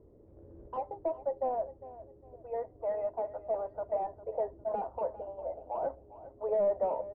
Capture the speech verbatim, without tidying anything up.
I think that's like a weird stereotype of Taylor Swift fans because we're not fourteen anymore. We are adults.